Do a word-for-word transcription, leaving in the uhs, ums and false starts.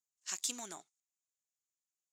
履物